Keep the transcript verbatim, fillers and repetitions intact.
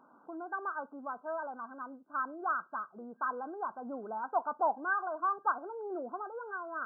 คุณไม่ต้องมาเอากิฟต์วอเชอร์อะไรมาทั้งนั้นฉันอยากจะรีฟันและไม่อยากจะอยู่แล้วสกปรกมากเลยห้องปล่อยให้มันมีหนูเข้ามาได้ยังไงอ่ะ